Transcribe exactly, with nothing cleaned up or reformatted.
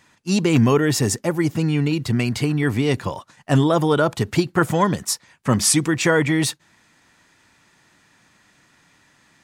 eBay Motors has everything you need to maintain your vehicle and level it up to peak performance, from superchargers